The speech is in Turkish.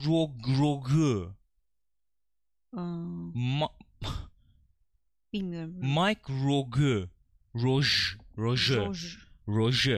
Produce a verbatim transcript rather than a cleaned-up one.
Rog Rog'u. Ma Bilmiyorum. Mike Rog'u. Roj. Roj. Roj.